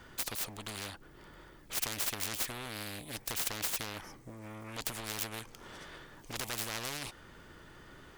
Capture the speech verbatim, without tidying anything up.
to, co buduje szczęście w życiu i, i to szczęście motywuje, żeby budować dalej.